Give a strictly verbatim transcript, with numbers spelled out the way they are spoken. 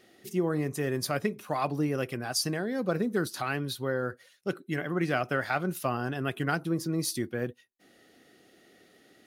oriented. And so I think probably like in that scenario, but I think there's times where, look, you know, everybody's out there having fun and like, you're not doing something stupid.